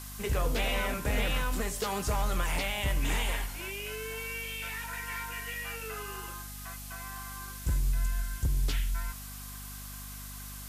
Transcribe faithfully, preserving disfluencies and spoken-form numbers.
They go bam, bam, Flintstones all in my hand, man.